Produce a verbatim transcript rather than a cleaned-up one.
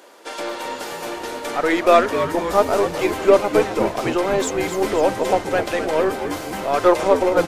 আৰু এইবাৰ প্ৰসাদ আৰু গীত প্ৰিয় থাপত্য আমি জনাই আছোঁ এই মুহূৰ্তত অসম প্ৰাইম টাইমৰ দৰ্শকসকলৰ